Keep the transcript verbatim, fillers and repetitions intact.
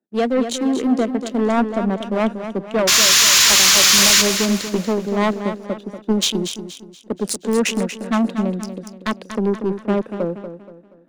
The other two endeavoured to laugh them at her awkward joke, having never again to behold laughter of such a species. The distortion of countenance was absolutely frightful.